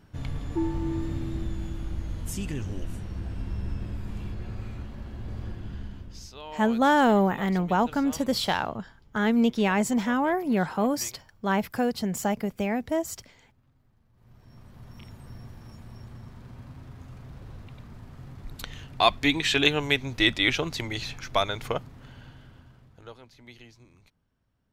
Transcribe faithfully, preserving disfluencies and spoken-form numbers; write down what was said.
Ziegelhof. Hello and welcome to the show. I'm Nikki Eisenhower, your host, life coach and psychotherapist. Abbiegen stelle ich mir mit dem D D schon ziemlich spannend vor. Und auch ein ziemlich riesen